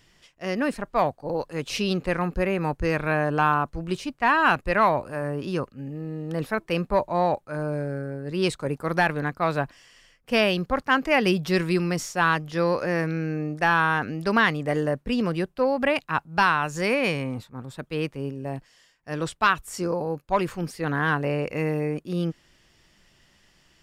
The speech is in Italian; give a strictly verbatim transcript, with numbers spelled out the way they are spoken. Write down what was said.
Eh, noi fra poco eh, ci interromperemo per la pubblicità, però eh, io mh, nel frattempo ho, eh, riesco a ricordarvi una cosa che è importante, a leggervi un messaggio. Ehm, da domani, dal primo di ottobre, a Base, insomma lo sapete, il, eh, lo spazio polifunzionale eh, in